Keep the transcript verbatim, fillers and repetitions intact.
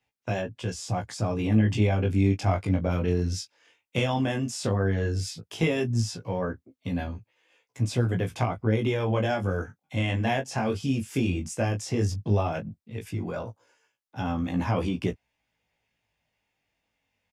that just sucks all the energy out of you, talking about his ailments or his kids or, you know, conservative talk radio, whatever. And that's how he feeds. That's his blood, if you will, um, and how he gets